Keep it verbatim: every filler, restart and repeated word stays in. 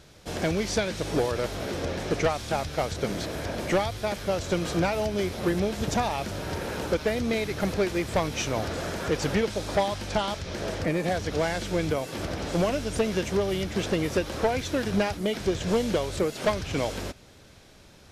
and we sent it to Florida to Drop Top Customs. Drop Top Customs not only removed the top, but they made it completely functional. It's a beautiful cloth top, and it has a glass window. And one of the things that's really interesting is that Chrysler did not make this window so it's functional.